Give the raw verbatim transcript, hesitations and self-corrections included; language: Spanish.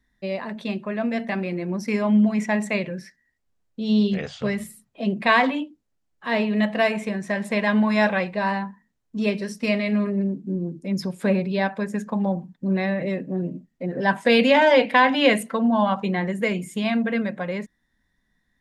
Eh, aquí en Colombia también hemos sido muy salseros y Eso. pues en Cali hay una tradición salsera muy arraigada y ellos tienen un, un- en su feria, pues es como una, eh, un- la feria de Cali es como a finales de diciembre, me parece,